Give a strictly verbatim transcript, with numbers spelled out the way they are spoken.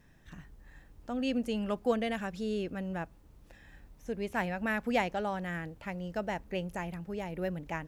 ค่ะต้องรีบจริงรบกวนด้วยนะคะพี่มันแบบสุดวิสัยมากๆผู้ใหญ่ก็รอนานทางนี้ก็แบบเกรงใจทางผู้ใหญ่ด้วยเหมือนกัน